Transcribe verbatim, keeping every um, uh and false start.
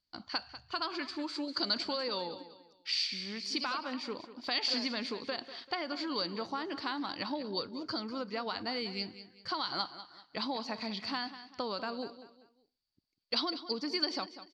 他他他当时出书可能出了有十七八本书，反正十几本书，对，大家都是轮着换着看嘛。然后我入坑入的比较晚，大家已经看完了，然后我才开始看《斗罗大陆》。然后我就记得小